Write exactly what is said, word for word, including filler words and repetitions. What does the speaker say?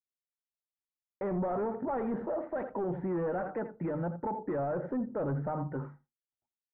En varios países se considera que tiene propiedades interesantes.